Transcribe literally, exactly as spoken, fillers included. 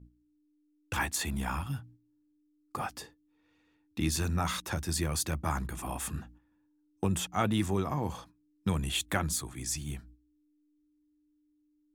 Dreizehn Jahre? Gott, diese Nacht hatte sie aus der Bahn geworfen. Und Adi wohl auch, nur nicht ganz so wie sie.